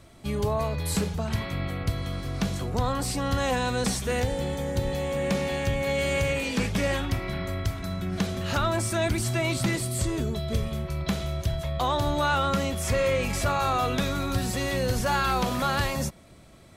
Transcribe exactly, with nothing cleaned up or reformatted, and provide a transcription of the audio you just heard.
you ought to buy the ones you never stay again. How inside we stage this to be, all while it takes or loses our minds.